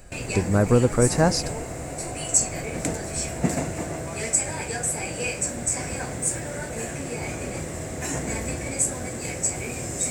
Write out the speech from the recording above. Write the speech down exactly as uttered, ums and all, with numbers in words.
Did my brother protest?